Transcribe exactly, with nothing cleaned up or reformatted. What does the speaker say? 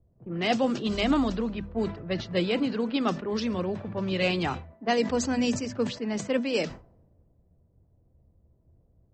nebom i nemamo drugi put, već da jedni drugima pružimo ruku pomirenja. Da li poslanici Skupštine Srbije